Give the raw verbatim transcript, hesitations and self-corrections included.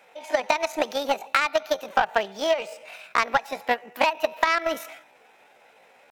What Dennis McGee has advocated for for years, and which has prevented families